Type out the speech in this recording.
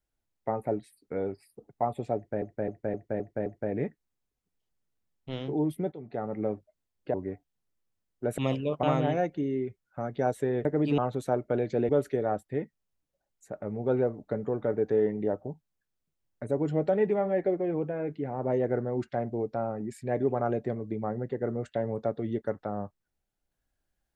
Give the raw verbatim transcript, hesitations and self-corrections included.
पाँच साल पाँच सौ साल पहले पहले पहले पहले पहले तो हम्म उसमें तुम क्या मतलब क्या होगे? प्लस मतलब समझ में मान आएगा कि हाँ क्या से कभी कि पाँच सौ साल पहले चले मुगल्स के राज थे, स- मुगल जब कंट्रोल करते थे इंडिया को, ऐसा कुछ होता नहीं दिमाग में? कभी कभी होता है कि हाँ भाई अगर मैं उस टाइम पे होता, ये सिनेरियो बना लेते हैं हम लोग दिमाग में कि अगर मैं उस टाइम होता तो ये करता।